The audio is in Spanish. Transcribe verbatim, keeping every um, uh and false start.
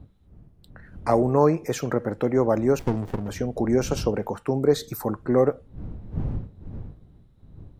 Aún hoy es un repertorio valioso de información curiosa sobre costumbres y folclore.